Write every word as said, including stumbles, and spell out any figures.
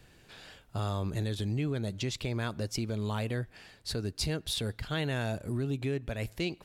Um, and there's a new one that just came out that's even lighter. So the temps are kind of really good, but I think